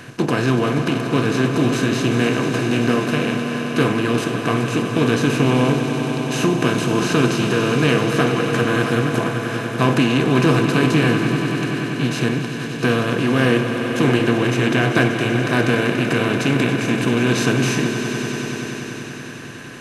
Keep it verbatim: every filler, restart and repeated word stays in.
不管是文笔或者是故事性内容，肯定都可以对我们有所帮助，或者是说书本所涉及的内容范围可能很广。好比我就很推荐以前的一位著名的文学家但丁，他的一个经典巨作就是《神曲》。